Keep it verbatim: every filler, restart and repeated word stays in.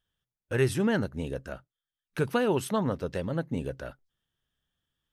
Резюме на книгата. Каква е основната тема на книгата?